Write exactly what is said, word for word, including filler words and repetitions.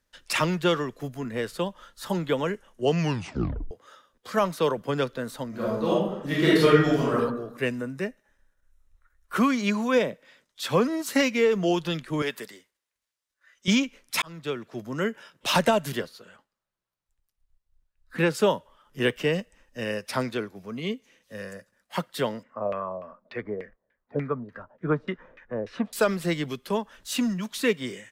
장절을 구분해서 성경을 원문으로 프랑스어로 번역된 성경도 이렇게 절 구분을 하고 그랬는데, 그 이후에 전 세계의 모든 교회들이 이 장절 구분을 받아들였어요. 그래서 이렇게 장절 구분이 확정되게 된 겁니다. 이것이 십삼 세기부터 십육 세기에